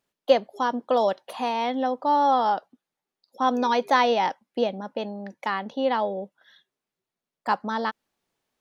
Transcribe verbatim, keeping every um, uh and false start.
เก็บความโกรธแค้น แล้วก็ความน้อยใจอะ เปลี่ยนมาเป็นการที่เรา กลับมารัก